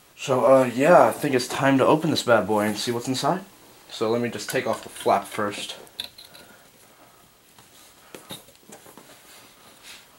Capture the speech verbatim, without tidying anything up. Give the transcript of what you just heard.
So, uh, yeah, I think it's time to open this bad boy and see what's inside. So let me just take off the flap first.